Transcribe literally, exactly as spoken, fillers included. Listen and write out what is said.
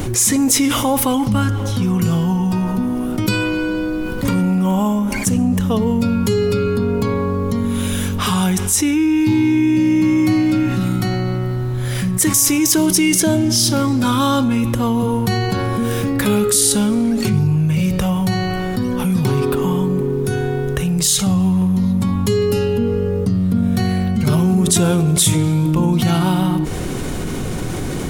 星矢可否不要老，伴我征討。孩子，即使早知真相那味道，卻想完美到去違抗定數，偶像全部也